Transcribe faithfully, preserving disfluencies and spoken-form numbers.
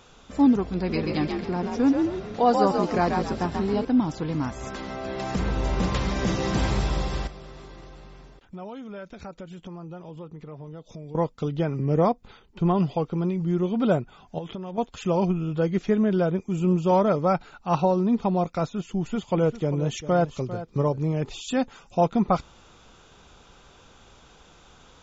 Fon ruknida berilgan fikrlar uchun Ozodlik radiosi tahririyati mas'ul emas. Navoiy viloyati Xatirchi tumanidan Ozod mikrofonga qo'ng'iroq qilgan Mirob tuman hokimining buyrug'i bilan Oltinobod qishlog'i hududidagi fermerlarning uzumzori va aholining tomorqasi suvsiz qolayotganidan shikoyat qildi. Mirobning aytishicha, hokim paxta